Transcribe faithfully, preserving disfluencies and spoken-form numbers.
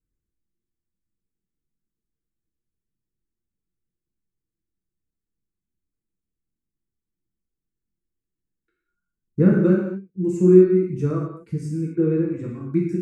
Yani ben bu soruya bir cevap kesinlikle veremeyeceğim ama bir tık